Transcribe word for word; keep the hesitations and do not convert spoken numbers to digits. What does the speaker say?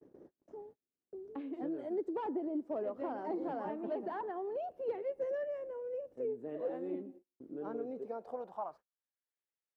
نتبادل الفولو خلاص خلاص. بس انا امنيتي يعني سالوني انا امنيتي. زين امين انا امنيتي كانت خلود خلاص.